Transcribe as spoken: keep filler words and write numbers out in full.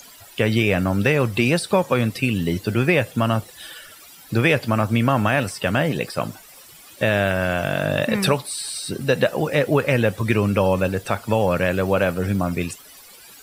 igenom det, och det skapar ju en tillit, och då vet man att då vet man att min mamma älskar mig liksom. Eh, mm. Trots det, och, eller på grund av eller tack vare eller whatever, hur man vill